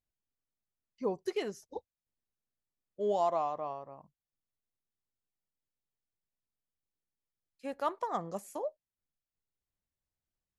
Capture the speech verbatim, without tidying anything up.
걔 어떻게 됐어? 오, 알아, 알아, 알아. 걔 깜빵 안 갔어?